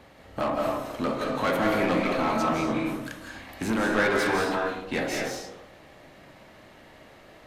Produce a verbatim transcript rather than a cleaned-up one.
Oh, look, quite frankly, no, you can't. I mean, isn't it our greatest work? Yes.